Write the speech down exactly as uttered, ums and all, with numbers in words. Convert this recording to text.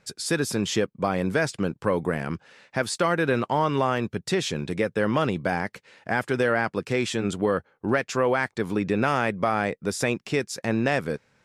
Citizenship by Investment program have started an online petition to get their money back after their applications were retroactively denied by the Saint Kitts and Nevis